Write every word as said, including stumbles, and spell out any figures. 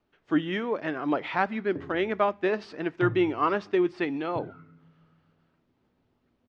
for you, and I'm like, have you been praying about this? And if they're being honest, they would say no.